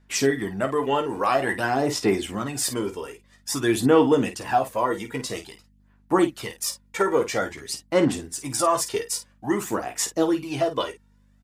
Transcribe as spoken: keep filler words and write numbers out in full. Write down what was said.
sure your number one ride or die stays running smoothly, so there's no limit to how far you can take it. Brake kits, turbochargers, engines, exhaust kits, roof racks, L E D headlight.